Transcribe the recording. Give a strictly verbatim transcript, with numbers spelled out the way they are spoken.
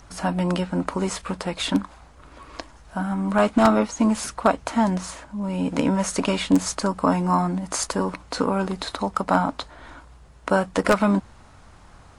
I've been given police protection. Um, right now everything is quite tense. We, the investigation is still going on. It's still too early to talk about. But the government